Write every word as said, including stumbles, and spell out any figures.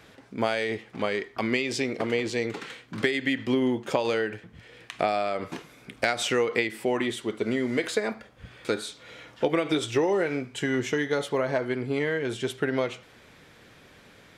my my amazing amazing baby blue colored um, Astro A forties with the new mix amp. Let's open up this drawer, and to show you guys what I have in here is just pretty much